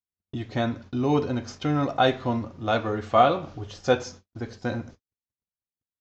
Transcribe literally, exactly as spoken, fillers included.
you can load an external icon library file, which sets the extent